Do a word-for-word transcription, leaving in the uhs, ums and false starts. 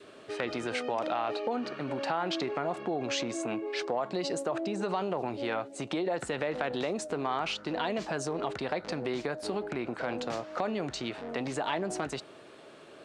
Gefällt diese Sportart. Und in Bhutan steht man auf Bogenschießen. Sportlich ist auch diese Wanderung hier. Sie gilt als der weltweit längste Marsch, den eine Person auf direktem Wege zurücklegen könnte. Konjunktiv, denn diese einundzwanzig